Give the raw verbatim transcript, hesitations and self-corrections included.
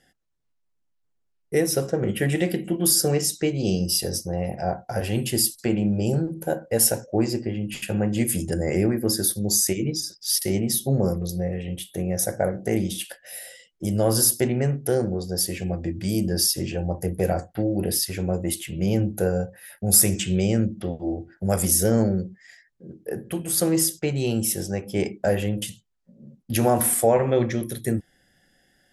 Exatamente. Eu diria que tudo são experiências, né? A, a gente experimenta essa coisa que a gente chama de vida, né? Eu e você somos seres, seres humanos, né? A gente tem essa característica. E nós experimentamos, né? Seja uma bebida, seja uma temperatura, seja uma vestimenta, um sentimento, uma visão. É, tudo são experiências, né? Que a gente, de uma forma ou de outra,